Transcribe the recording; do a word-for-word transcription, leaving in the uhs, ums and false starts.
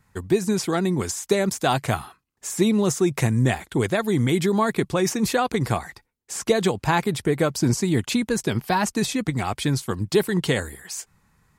your business running with Stamps dot com. Seamlessly connect with every major marketplace and shopping cart. Schedule package pickups and see your cheapest and fastest shipping options from different carriers.